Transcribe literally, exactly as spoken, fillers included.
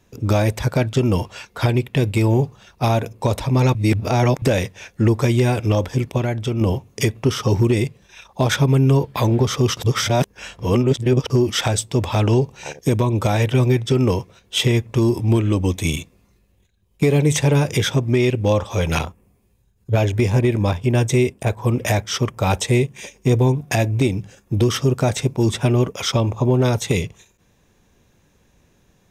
গায়ে থাকার জন্য খানিকটা গেঁয়ো আর কথামালা বিবারব্দায় লুকাইয়া নভেল পড়ার জন্য একটু শহুরে, অসামান্য অঙ্গসৌষ্ঠসার, অন্য স্বাস্থ্য ভালো এবং গায়ের রঙের জন্য সে একটু মূল্যবতী। কেরানি ছাড়া এসব মেয়ের বর হয় না। রাসবিহারীর মাহিনা যে এখন একশোর কাছে এবং একদিন দুশোর কাছে পৌঁছানোর সম্ভাবনা আছে